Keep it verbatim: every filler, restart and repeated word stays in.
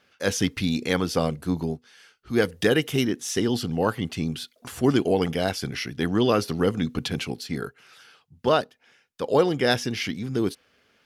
S A P, Amazon, Google, who have dedicated sales and marketing teams for the oil and gas industry. They realize the revenue potential is here. But the oil and gas industry, even though it's